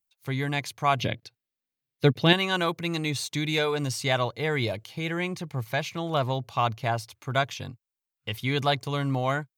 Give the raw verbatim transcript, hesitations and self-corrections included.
for your next project. They're planning on opening a new studio in the Seattle area, catering to professional-level podcast production. If you would like to learn more,